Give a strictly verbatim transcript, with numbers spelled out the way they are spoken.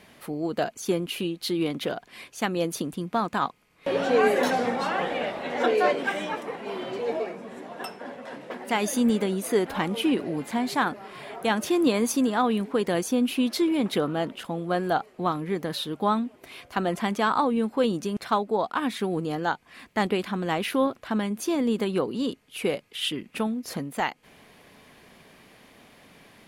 服务的先驱志愿者。下面请听报道。在悉尼的一次团聚午餐上，两千年悉尼奥运会的先驱志愿者们重温了往日的时光。他们参加奥运会已经超过二十五年了，但对他们来说，他们建立的友谊却始终存在。